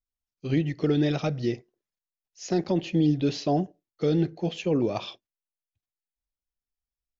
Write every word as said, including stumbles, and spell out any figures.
Rue du Colonel Rabier, cinquante-huit mille deux cents Cosne-Cours-sur-Loire